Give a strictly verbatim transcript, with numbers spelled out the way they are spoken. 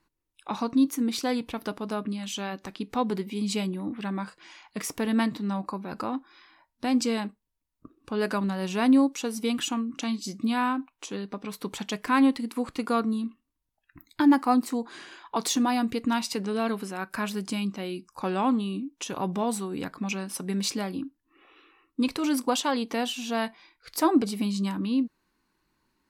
Ochotnicy myśleli prawdopodobnie, że taki pobyt w więzieniu w ramach eksperymentu naukowego będzie polegał na leżeniu przez większą część dnia, czy po prostu przeczekaniu tych dwóch tygodni, a na końcu otrzymają piętnaście dolarów za każdy dzień tej kolonii czy obozu, jak może sobie myśleli. Niektórzy zgłaszali też, że chcą być więźniami,